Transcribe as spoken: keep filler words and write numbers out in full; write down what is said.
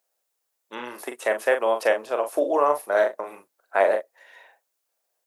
Ừm, thích chém sếp, đúng không? Chém cho nó phũ, đúng không? Đấy, ừm, hay đấy.